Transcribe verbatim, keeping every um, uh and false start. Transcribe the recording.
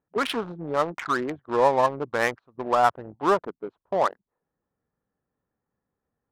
Bushes and young trees grow along the banks of the Laughing Brook at this point.